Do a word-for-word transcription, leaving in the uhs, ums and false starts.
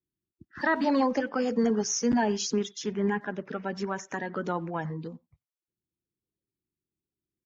Hrabia miał tylko jednego syna i śmierć jedynaka doprowadziła starego do obłędu.